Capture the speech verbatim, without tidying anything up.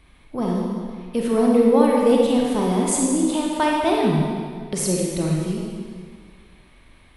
Well, if we're underwater, they can't fight us and we can't fight them, asserted Dorothy.